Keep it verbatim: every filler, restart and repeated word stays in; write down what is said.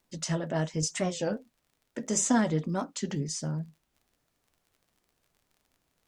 to tell about his treasure, but decided not to do so.